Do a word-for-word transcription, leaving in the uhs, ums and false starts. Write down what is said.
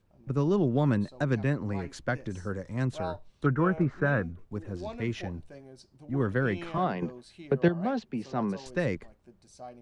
But the little woman evidently expected her to answer, so Dorothy said, with hesitation, "You are very kind, but there must be some mistake.